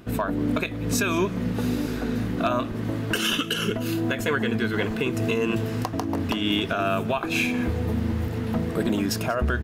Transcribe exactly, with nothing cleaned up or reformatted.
far. Okay, so um, next thing we're going to do is we're going to paint in the uh, wash. We're going to use Carroburg